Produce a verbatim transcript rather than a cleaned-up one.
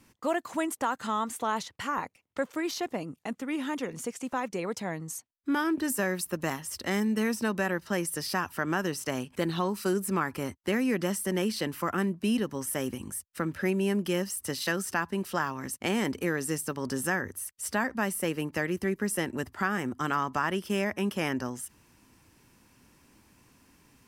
Go to quince.com slash pack for free shipping and three sixty-five day returns. Mom deserves the best, and there's no better place to shop for Mother's Day than Whole Foods Market. They're your destination for unbeatable savings, from premium gifts to show-stopping flowers and irresistible desserts. Start by saving thirty-three percent with Prime on all body care and candles.